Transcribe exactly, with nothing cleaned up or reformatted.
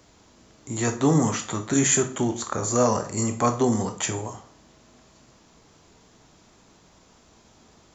я думаю что ты еще тут сказала и не подумала чего